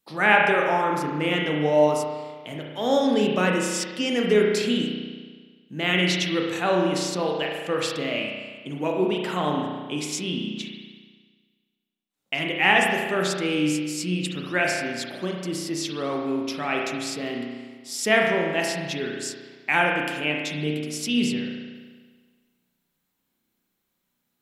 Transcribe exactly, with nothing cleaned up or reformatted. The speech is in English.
grab their arms and man the walls, and only by the skin of their teeth managed to repel the assault that first day in what will become a siege. And as the first day's siege progresses, Quintus Cicero will try to send several messengers out of the camp to make it to Caesar.